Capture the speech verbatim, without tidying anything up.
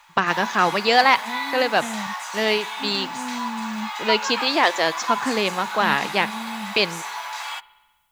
ป่ากับเขามาเยอะแล้ว อา ก็เลยแบบเลยอืมี ม ๆ เลยคิดที่อยากจะชอบทะเลมากกว่า อยากอืม เปลี่ยน